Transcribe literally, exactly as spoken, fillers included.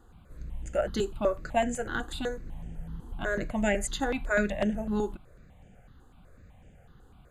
It's got a deep pore cleansing action, and it combines cherry powder and jojoba.